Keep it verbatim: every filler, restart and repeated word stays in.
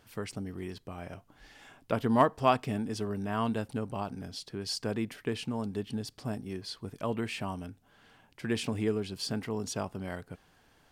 First, let me read his bio. Doctor Mark Plotkin is a renowned ethnobotanist who has studied traditional indigenous plant use with elder shaman, traditional healers of Central and South America.